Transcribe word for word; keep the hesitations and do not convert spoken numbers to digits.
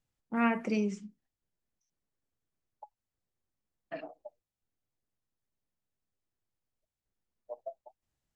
Ah, treze.